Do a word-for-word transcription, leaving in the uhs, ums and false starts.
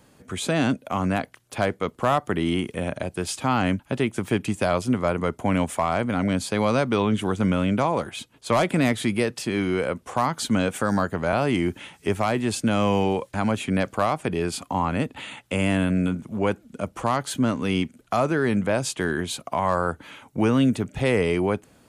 percent on that type of property at this time, I take the fifty thousand divided by zero point zero five, and I'm going to say, well, that building's worth a million dollars. So I can actually get to approximate fair market value if I just know how much your net profit is on it and what approximately other investors are willing to pay, what